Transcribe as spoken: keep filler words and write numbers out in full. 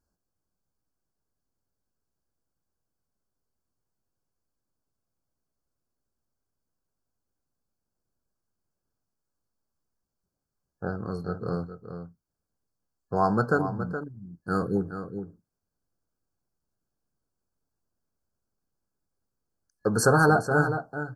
فاهم قصدك، اه. هو عامة هو عامة اه قول. اه قول. بصراحة بصراحة لأ. لأ.